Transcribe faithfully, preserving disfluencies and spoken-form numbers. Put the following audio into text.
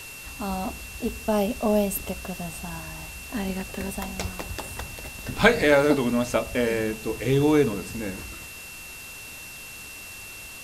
あ、いっぱい応援してください。ありがとうございます。はい、えー、ありがとうございました。えっと英語へのですね